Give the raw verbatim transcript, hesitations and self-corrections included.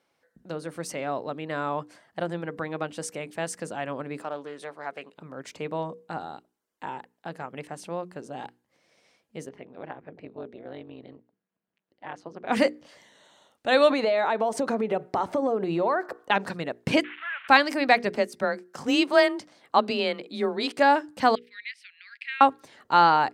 those are for sale. Let me know. I don't think I'm going to bring a bunch of Skankfest because I don't want to be called a loser for having a merch table uh, at a comedy festival, because that is a thing that would happen. People would be really mean and assholes about it. But I will be there. I'm also coming to Buffalo, New York. I'm coming to Pitt. Finally coming back to Pittsburgh. Cleveland. I'll be in Eureka, California, so NorCal. Uh,